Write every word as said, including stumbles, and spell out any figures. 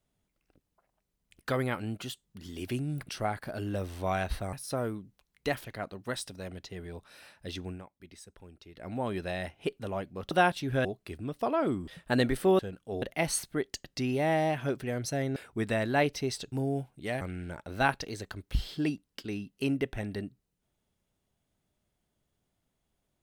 going out and just living track a Leviathan. So definitely check out the rest of their material, as you will not be disappointed. And while you're there, hit the like button. For that, you heard, or give them a follow. And then before, or Esprit d'Air, hopefully I'm saying, with their latest more, yeah, and that is a completely independent